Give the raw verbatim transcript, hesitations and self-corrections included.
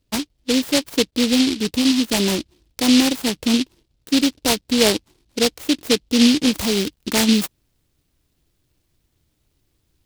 Richard शेट्टीजों बिथोन होजानाय कन्नड़ सावथुन किरिक पार्टीआव रक्षित शेट्टीनि उल्थायै गावनि